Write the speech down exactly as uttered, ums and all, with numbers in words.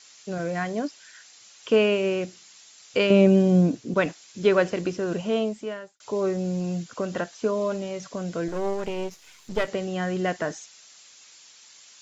nueve años, que, em, bueno, llegó al servicio de urgencias con contracciones, con dolores, ya tenía dilatación